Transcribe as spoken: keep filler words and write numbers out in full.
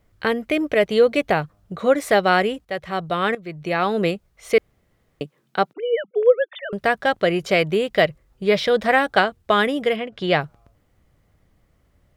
अंतिम प्रतियोगिता, घुड़सवारी तथा बाण विद्याओं में, सिद्धू ने, अपनी अपूर्व क्षमता का परिचय देकर, यशोधरा का पाणिग्रहण किया